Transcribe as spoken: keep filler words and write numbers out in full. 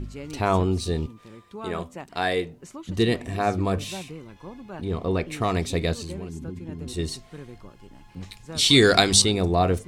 towns, and you know, I didn't have much, you know, electronics, I guess is one of the differences. Here I'm seeing a lot of